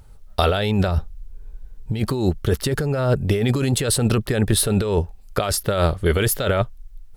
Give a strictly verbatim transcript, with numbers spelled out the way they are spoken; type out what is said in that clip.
అలా అయిందా? మీకు ప్రత్యేకంగా దేని గురించి అసంతృప్తి అనిపిస్తోందో కాస్త వివరిస్తారా?